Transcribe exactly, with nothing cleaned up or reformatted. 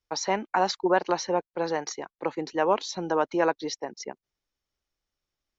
recent ha descobert la seva presència, però fins llavors se'n debatia l'existència.